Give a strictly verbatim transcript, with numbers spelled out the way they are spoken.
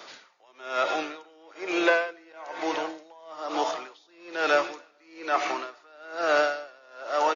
وما أمروا إلا ليعبدوا الله مخلصين له الدين حنفاء